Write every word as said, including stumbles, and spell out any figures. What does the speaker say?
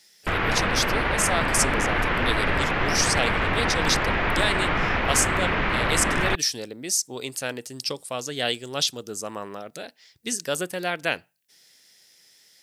çalıştı ve sağ kısımda zaten buna göre bir vuruş sergilemeye çalıştı. Yani aslında e, eskileri düşünelim biz. Bu internetin çok fazla yaygınlaşmadığı zamanlarda biz gazetelerden